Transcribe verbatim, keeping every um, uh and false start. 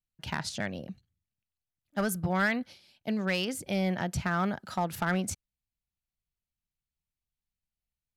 podcast journey. I was born and raised in a town called Farmington,